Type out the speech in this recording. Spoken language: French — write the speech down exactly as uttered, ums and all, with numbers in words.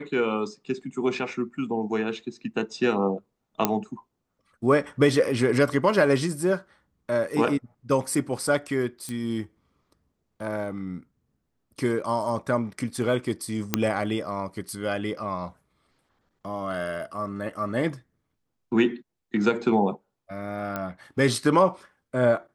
que euh, c'est- qu'est-ce que tu recherches le plus dans le voyage? Qu'est-ce qui t'attire euh, avant tout? Ouais, ben je, je, je vais te répondre, j'allais juste dire, euh, Ouais, et, et donc c'est pour ça que tu, euh, que en, en termes culturels, que tu voulais aller en, que tu veux aller en, en, euh, en, In- en Inde. oui, exactement. Ouais. Euh, ben justement, euh,